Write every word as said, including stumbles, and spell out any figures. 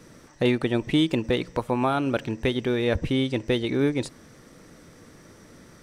อายุก็ยังพีกันไปอีกประมาณบัดกันไปจะโดยพีกันไปจากอื่น